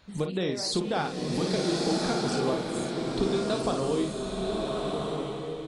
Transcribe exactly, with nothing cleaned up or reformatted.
Vấn đề súng đạn với các yếu tố khác của dự luận, Thủ tướng đã phản hồi